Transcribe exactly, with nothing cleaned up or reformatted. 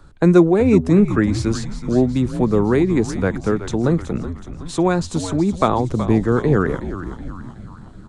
And the way it increases will be for the radius vector to lengthen, so as to sweep out a bigger area.